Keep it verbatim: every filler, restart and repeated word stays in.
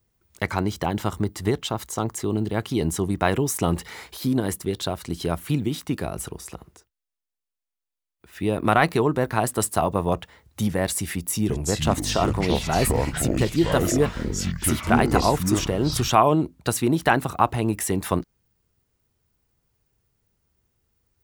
Er kann nicht einfach mit Wirtschaftssanktionen reagieren, so wie bei Russland. China ist wirtschaftlich ja viel wichtiger als Russland. Für Mareike Olberg heißt das Zauberwort Diversifizierung, Wirtschaftsjargon, ich weiß. Sie plädiert dafür, sich breiter aufzustellen, zu schauen, dass wir nicht einfach abhängig sind von